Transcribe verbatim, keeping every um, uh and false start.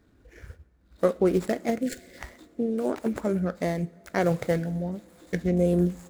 Oh, wait, is that Eddie? You know what? I'm calling her Ann. I don't care no more if your name